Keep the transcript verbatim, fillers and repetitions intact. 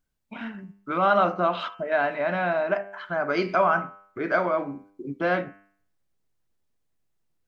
بمعنى صح يعني انا، لا احنا بعيد قوي عن، بعيد قوي قوي انتاج.